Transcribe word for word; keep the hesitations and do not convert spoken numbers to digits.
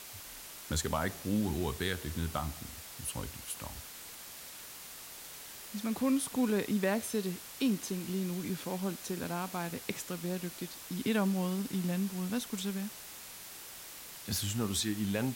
Man skal bare ikke bruge ordet bæredygtighed i banken. Jeg tror ikke, det forstår. Hvis man kun skulle iværksætte én ting lige nu i forhold til at arbejde ekstra bæredygtigt i et område i landbruget, hvad skulle det så være? Jeg synes, når du siger i land,